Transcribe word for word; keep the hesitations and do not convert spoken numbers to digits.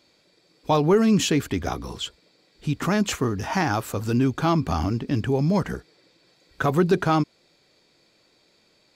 While wearing safety goggles, he transferred half of the new compound into a mortar, covered the compound